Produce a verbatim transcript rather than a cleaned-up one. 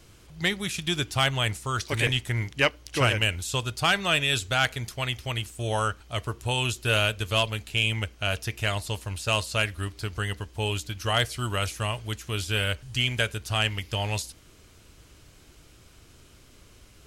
Maybe we should do the timeline first, and okay. then you can yep, chime in. So the timeline is back in twenty twenty-four, a proposed uh, development came uh, to council from Southside Group to bring a proposed drive-through restaurant, which was uh, deemed at the time McDonald's